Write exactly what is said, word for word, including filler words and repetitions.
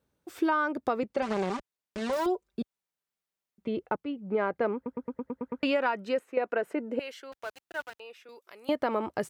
फ्लाङ्ग् पवित्रवनं लो इति अपि ज्ञातं राज्यस्य प्रसिद्धेषु पवित्रवनेषु अन्यतमम् अस्ति।